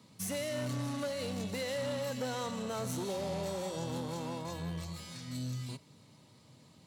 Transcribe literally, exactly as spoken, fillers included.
Всем моим бедам назло